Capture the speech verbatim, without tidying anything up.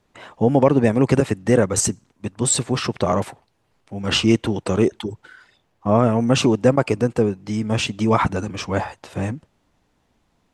هم برضو بيعملوا كده في الدرة، بس بتبص في وشه بتعرفه، ومشيته وطريقته. اه يعني هو ماشي قدامك، ان انت دي ماشي، دي واحدة، ده مش واحد، فاهم؟